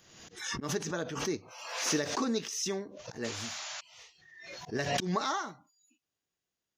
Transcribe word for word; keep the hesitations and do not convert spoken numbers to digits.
Mais en fait, c'est pas la pureté. C'est la connexion à la vie. La Touma,